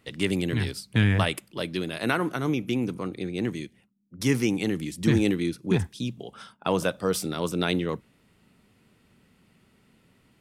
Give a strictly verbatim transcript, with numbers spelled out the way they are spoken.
at giving interviews, yeah. Yeah, yeah. like like doing that. And I don't I don't mean being the one in the interview, giving interviews, doing yeah. interviews with yeah. people. I was that person. I was a nine year old.